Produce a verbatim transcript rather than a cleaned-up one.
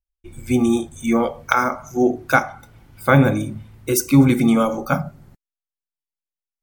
vini yon avocat. Finally, est-ce que vous voulez venir un avocat?